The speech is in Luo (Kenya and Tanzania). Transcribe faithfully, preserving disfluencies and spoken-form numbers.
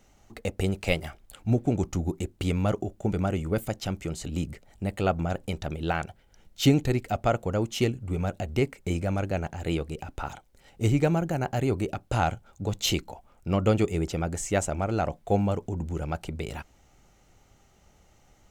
e piny Kenya mokwongo tugo e piem mar okombe mar UEFA Champions League ne klab mar Inter Milan chieng' tarik apar kod auchiel dwe mar adek e higa mar gana ariyo gi apar. E higa mar gana ariyo gi apar gochiko nodonjo e weche mag siasa mar laro kom mar od bura ma Kibera.